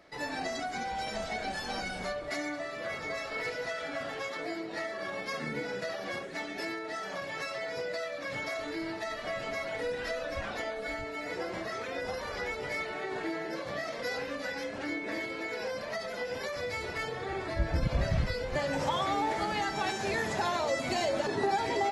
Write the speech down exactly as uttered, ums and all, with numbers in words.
Then all